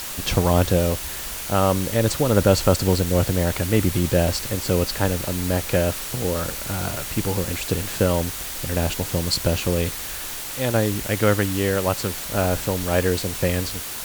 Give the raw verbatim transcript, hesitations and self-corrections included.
Toronto. Um, and it's one of the best festivals in North America, maybe the best, and so it's kind of a mecca for uh, people who are interested in film, international film especially. And I, I go every year. Lots of uh, film writers and fans